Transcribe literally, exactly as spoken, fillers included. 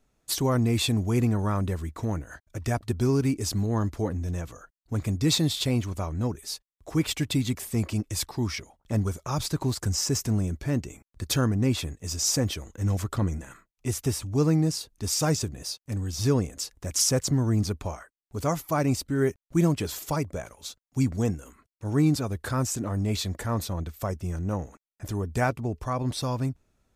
To our nation waiting around every corner, adaptability is more important than ever. When conditions change without notice, quick strategic thinking is crucial. And with obstacles consistently impending, determination is essential in overcoming them. It's this willingness, decisiveness, and resilience that sets Marines apart. With our fighting spirit, we don't just fight battles, we win them. Marines are the constant our nation counts on to fight the unknown. And through adaptable problem solving,